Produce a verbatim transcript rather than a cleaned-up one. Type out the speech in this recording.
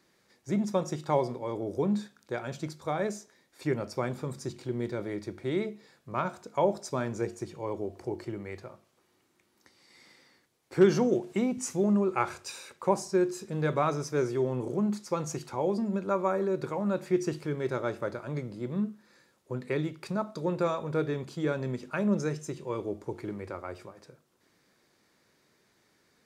siebenundzwanzigtausend Euro rund der Einstiegspreis, vierhundertzweiundfünfzig Kilometer W L T P, macht auch zweiundsechzig Euro pro Kilometer. Peugeot E zweihundertacht kostet in der Basisversion rund zwanzigtausend mittlerweile, dreihundertvierzig Kilometer Reichweite angegeben und er liegt knapp drunter unter dem Kia, nämlich einundsechzig Euro pro Kilometer Reichweite.